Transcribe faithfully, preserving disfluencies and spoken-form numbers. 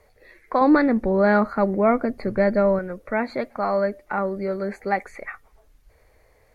Coleman and Puleo have worked together on a project called Audiolexia.